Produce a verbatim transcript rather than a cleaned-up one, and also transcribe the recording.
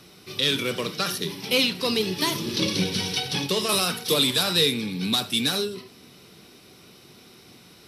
El reportaje. El comentario. Toda la actualidad en Matinal